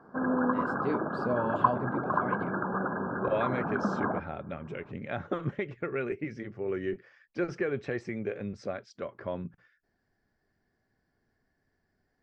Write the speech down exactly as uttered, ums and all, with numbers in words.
Yes, dude. So how can people find you? Well, I make it super hard. No, I'm joking. I'll make it really easy for all of you. Just go to chasing the insights dot com.